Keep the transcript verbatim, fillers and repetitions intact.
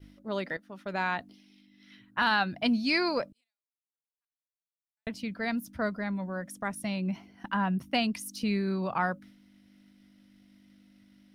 really grateful for that. Um, and you, Gratitude Grams program, where we're expressing um, thanks to our